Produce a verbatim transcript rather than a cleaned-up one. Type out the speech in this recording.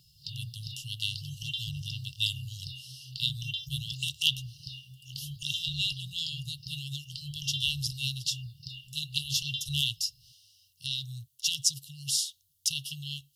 Jets, of course, taking it